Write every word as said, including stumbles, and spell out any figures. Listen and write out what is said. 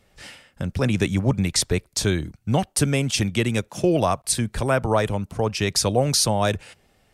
And plenty that you wouldn't expect too. Not to mention getting a call up to collaborate on projects alongside